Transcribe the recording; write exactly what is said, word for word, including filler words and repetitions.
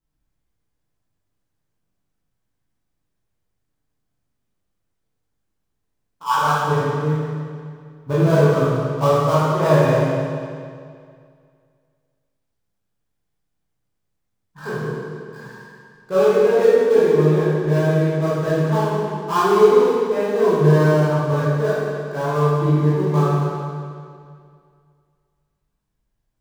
Benar tuh, otaknya ya. Kalau kita lihat juga nih Bang ya, dari Tottenham, Ale itu kayaknya udah baca kalau tim itu bang